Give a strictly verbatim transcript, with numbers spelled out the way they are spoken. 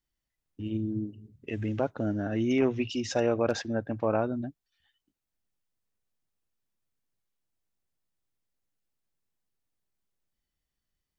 E é bem bacana. Aí eu vi que saiu agora a segunda temporada, né?